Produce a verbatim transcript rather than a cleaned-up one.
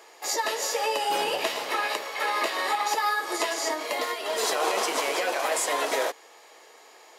伤心，像不像小表演？想要跟姐姐一样，赶快生一个。